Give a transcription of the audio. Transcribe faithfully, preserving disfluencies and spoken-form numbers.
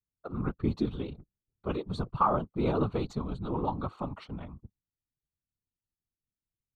them repeatedly, but it was apparent the elevator was no longer functioning.